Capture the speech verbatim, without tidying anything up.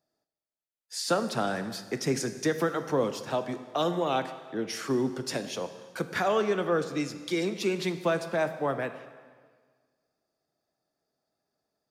Sometimes it takes a different approach to help you unlock your true potential. Capella University's game-changing FlexPath format